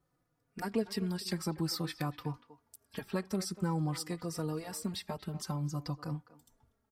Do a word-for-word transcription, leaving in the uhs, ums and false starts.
Nagle w ciemnościach zabłysło światło. Reflektor sygnału morskiego zalał jasnym światłem całą zatokę.